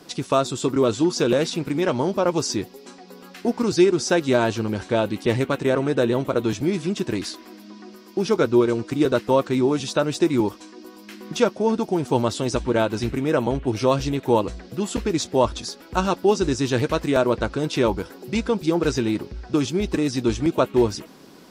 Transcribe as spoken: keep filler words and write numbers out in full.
que faço sobre o azul celeste em primeira mão para você. O Cruzeiro segue ágil no mercado e quer repatriar um medalhão para dois mil e vinte e três. O jogador é um cria da Toca e hoje está no exterior. De acordo com informações apuradas em primeira mão por Jorge Nicola, do Super Esportes, a Raposa deseja repatriar o atacante Elber, bicampeão brasileiro, dois mil e treze e dois mil e quatorze,